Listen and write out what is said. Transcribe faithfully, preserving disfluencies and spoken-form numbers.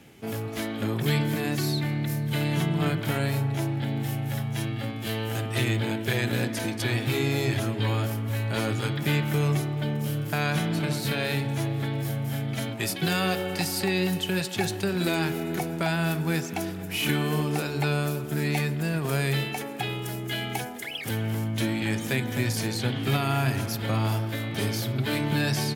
A weakness in my brain, an inability to hear what other people have to say. It's not disinterest, just a lack of bandwidth. I'm sure they're lovely in their way. Do you think this is a blind spot, this weakness?